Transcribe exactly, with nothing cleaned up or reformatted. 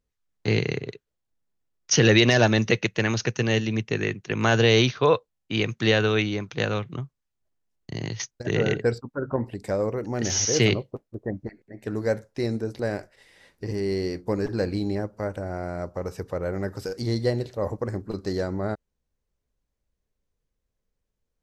eh, se le viene a la mente que tenemos que tener el límite de entre madre e hijo y empleado y empleador, ¿no? Pero debe Este, ser súper complicado re- manejar eso, ¿no? sí, Porque en qué, en qué lugar tiendes la, eh, pones la línea para, para separar una cosa. Y ella en el trabajo, por ejemplo, te llama